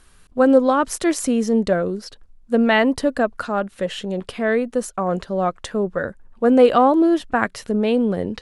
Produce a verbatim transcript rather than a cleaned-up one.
When the lobster season dozed, the men took up cod fishing and carried this on till October, when they all moved back to the mainland.